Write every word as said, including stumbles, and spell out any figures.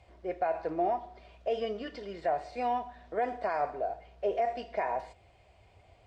département et une utilisation rentable et efficace.